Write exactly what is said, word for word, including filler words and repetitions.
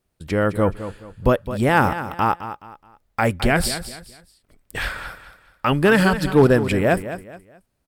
Jericho. But, but yeah, I, I, I guess I'm going to have to go with M J F.